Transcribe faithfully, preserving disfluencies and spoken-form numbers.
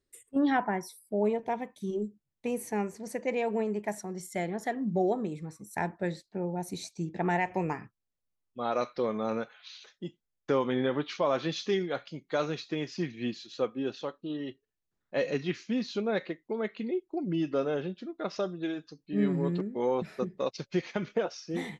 Sim, rapaz, foi. Eu tava aqui pensando se você teria alguma indicação de série, uma série boa mesmo, assim, sabe? Pra, pra eu assistir, pra maratonar. Maratonar, né? Então, menina, eu vou te falar, a gente tem, aqui em casa a gente tem esse vício, sabia? Só que é, é difícil, né? Que, como é que nem comida, né? A gente nunca sabe direito o que o outro Uhum. gosta, tal. Você fica meio assim.